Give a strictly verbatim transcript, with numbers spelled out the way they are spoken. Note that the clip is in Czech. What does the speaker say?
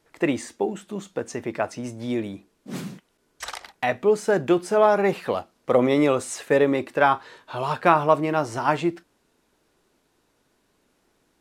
který spoustu specifikací sdílí. Apple se docela rychle proměnil z firmy, která láká hlavně na zážitky